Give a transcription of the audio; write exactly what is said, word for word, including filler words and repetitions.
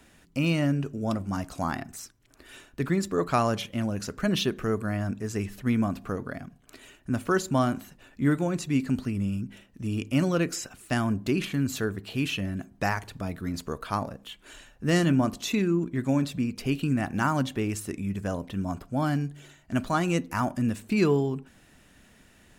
and one of my clients. The Greensboro College Analytics Apprenticeship Program is a three-month program. In the first month, you're going to be completing the Analytics Foundation certification backed by Greensboro College. Then in month two, you're going to be taking that knowledge base that you developed in month one and applying it out in the field